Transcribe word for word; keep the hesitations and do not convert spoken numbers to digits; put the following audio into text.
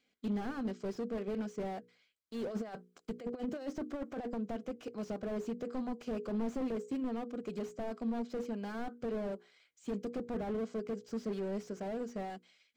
y nada, me fue súper bien, o sea, y, o sea, te, te cuento esto por, para contarte que, o sea, para decirte como que, cómo es el destino, ¿no? Porque yo estaba como obsesionada, pero siento que por algo fue que sucedió esto, ¿sabes? O sea,